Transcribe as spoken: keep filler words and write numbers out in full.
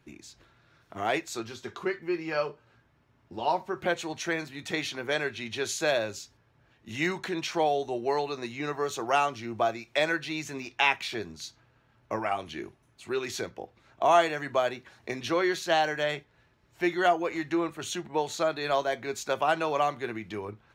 these. All right, so just a quick video. Law of perpetual transmutation of energy just says you control the world and the universe around you by the energies and the actions around you. It's really simple. All right, everybody, enjoy your Saturday. Figure out what you're doing for Super Bowl Sunday and all that good stuff. I know what I'm going to be doing.